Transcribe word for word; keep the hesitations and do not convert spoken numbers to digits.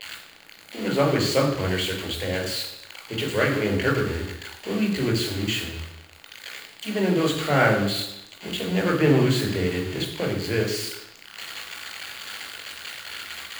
There's always some point or circumstance which, if rightly interpreted, will lead to its solution. Even in those crimes which have never been elucidated, this point exists.